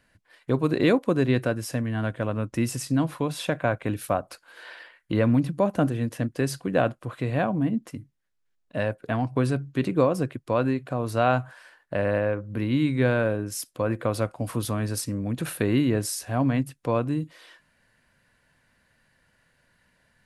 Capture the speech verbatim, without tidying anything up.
Eu, pode- eu poderia estar disseminando aquela notícia se não fosse checar aquele fato. E é muito importante a gente sempre ter esse cuidado, porque realmente é, é uma coisa perigosa que pode causar é, brigas, pode causar confusões assim muito feias, realmente pode.